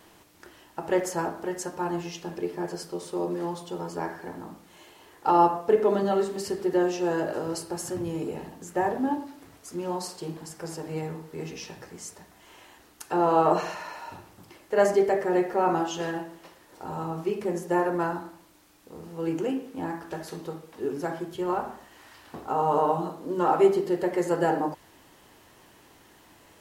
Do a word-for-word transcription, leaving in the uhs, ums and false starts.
A predsa, predsa Pán Ježiš tam prichádza s tou svojou milosťou a záchranou. A pripomenuli sme si teda, že spasenie je zdarma, z milosti a skrze vieru v Ježiša Krista. Uh, teraz je taká reklama, že uh, víkend zdarma v Lidli, nejak, tak som to zachytila. Uh, no a viete, to je také zadarmo.